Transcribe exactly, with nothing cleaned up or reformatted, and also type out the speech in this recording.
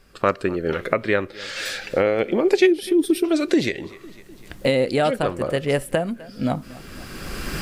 otwarty, nie wiem jak Adrian. I mam nadzieję, że się usłyszymy za tydzień. Ja otwarty też jestem. No.